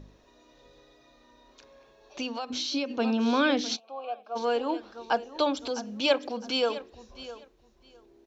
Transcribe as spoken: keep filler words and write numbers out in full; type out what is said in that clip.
Ты вообще понимаешь, что я говорю о том, что Сбер купил?